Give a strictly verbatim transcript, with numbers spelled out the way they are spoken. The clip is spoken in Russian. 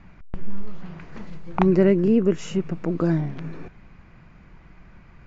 недорогие большие попугаи